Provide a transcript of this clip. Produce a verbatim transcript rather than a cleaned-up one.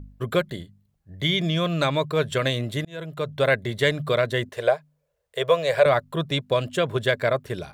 ଦୁର୍ଗଟି D ନିଓନ ନାମକ ଜଣେ ଇଞ୍ଜିନିୟରଙ୍କ ଦ୍ୱାରା ଡିଜାଇନ୍ କରାଯାଇଥିଲା ଏବଂ ଏହାର ଆକୃତି ପଞ୍ଚଭୁଜାକାର ଥିଲା ।